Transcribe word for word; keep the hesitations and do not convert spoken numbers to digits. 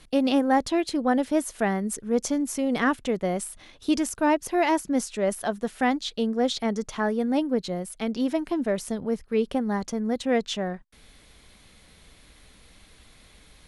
In a letter to one of his friends written soon after this, he describes her as mistress of the French, English, and Italian languages, and even conversant with Greek and Latin literature.